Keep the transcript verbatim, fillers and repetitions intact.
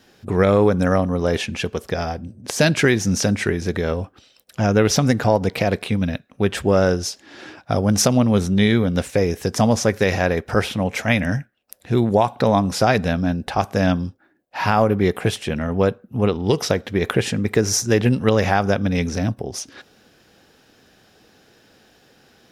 grow in their own relationship with God. Centuries and centuries ago, uh, there was something called the catechumenate, which was uh, when someone was new in the faith, it's almost like they had a personal trainer who walked alongside them and taught them how to be a Christian, or what, what it looks like to be a Christian, because they didn't really have that many examples.